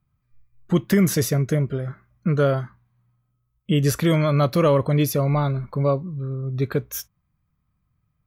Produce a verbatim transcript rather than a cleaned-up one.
putând să se întâmple, da. Ei descriu natura ori condiția umană, cumva, decât